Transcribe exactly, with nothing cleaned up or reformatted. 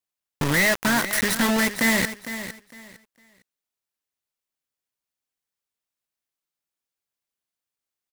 Red Rocks or something like that.